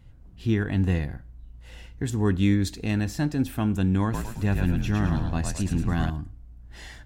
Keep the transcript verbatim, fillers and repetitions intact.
here and there. Here's the word used in a sentence from the North Devon Journal by Stephen Brown.